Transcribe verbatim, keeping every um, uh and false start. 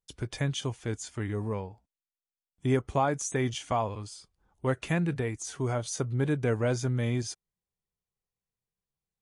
potential fits for your role. The applied stage follows, where candidates who have submitted their resumes